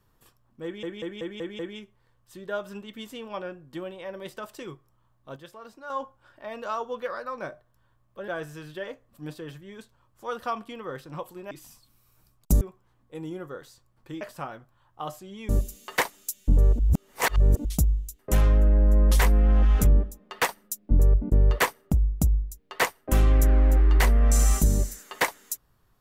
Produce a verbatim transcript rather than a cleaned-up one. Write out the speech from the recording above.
maybe, maybe, maybe, maybe, maybe, maybe C-Dubs and D P C want to do any anime stuff too. Uh, just let us know, and uh, we'll get right on that. But guys, this is Jay from Mysterious Reviews for the comic universe, and hopefully next in the universe. Peace. Next time, I'll see you.